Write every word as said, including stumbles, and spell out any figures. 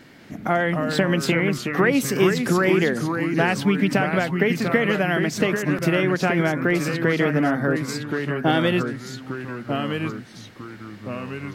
Our, our sermon series, sermon Grace, series. Is, greater. Grace is Greater. Last week we talked Last about Grace is Greater than our mistakes, and today we're talking about Grace is Greater than our hurts. Um, it is... Um, it is... Um, it is